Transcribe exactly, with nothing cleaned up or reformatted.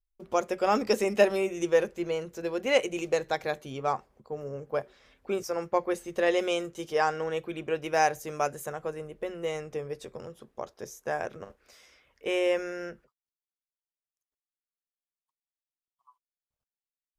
supporto economico sia in termini di divertimento, devo dire, e di libertà creativa, comunque. Quindi sono un po' questi tre elementi che hanno un equilibrio diverso in base se è una cosa indipendente o invece con un supporto esterno. Ehm,